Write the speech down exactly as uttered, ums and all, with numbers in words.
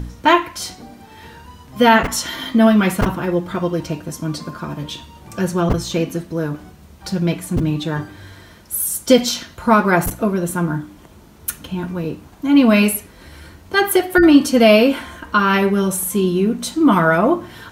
fact that, knowing myself, I will probably take this one to the cottage, as well as Shades of Blue, to make some major stitch progress over the summer. Can't wait. Anyways, that's it for me today. I will see you tomorrow.